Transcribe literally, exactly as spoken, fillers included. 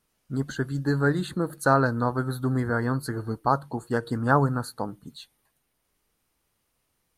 "Nie przewidywaliśmy wcale nowych zdumiewających wypadków, jakie miały nastąpić."